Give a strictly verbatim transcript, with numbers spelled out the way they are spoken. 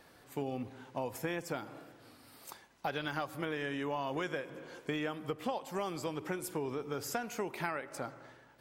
form of theatre. I don't know how familiar you are with it. The, um, the plot runs on the principle that the central character